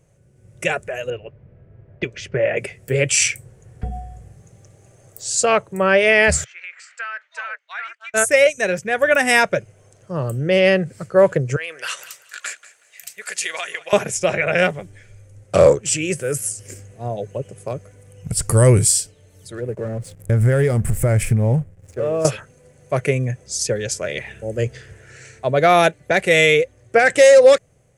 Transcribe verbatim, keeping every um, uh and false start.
Got that little douchebag, bitch. Suck my ass. Why do you keep saying that? It's never gonna happen. Oh man, a girl can dream now. You can dream all you want, it's not gonna happen. Oh, Jesus. Oh, what the fuck? That's gross. It's really gross. And very unprofessional. Ugh. Fucking seriously. Oh my god, Becky. Becky, look.